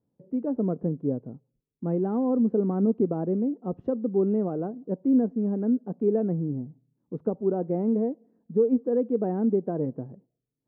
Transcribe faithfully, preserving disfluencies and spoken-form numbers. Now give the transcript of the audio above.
व्यक्ति का समर्थन किया था। महिलाओं और मुसलमानों के बारे में अपशब्द बोलने वाला यति नरसिंहानंद अकेला नहीं है, उसका पूरा गैंग है जो इस तरह के बयान देता रहता है।